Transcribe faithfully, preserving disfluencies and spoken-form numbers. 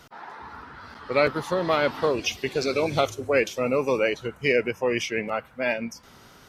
But I prefer my approach because I don't have to wait for an overlay to appear before issuing my command.